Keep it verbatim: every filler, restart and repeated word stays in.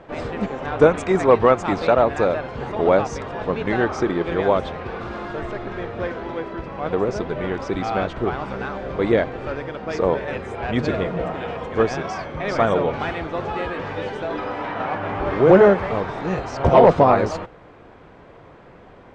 Dunskies, Lebrunskies. Shout out to Wes from New York City if you're watching. And the rest of the New York City Smash crew. But yeah, so Mutaking versus Silent Wolf. Winner of this qualifies